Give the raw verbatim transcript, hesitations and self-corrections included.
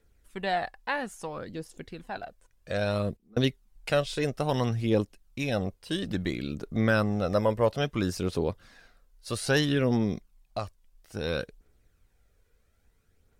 För det är så just för tillfället. Eh, men vi kanske inte har någon helt entydig bild. Men när man pratar med poliser och så, så säger de att eh,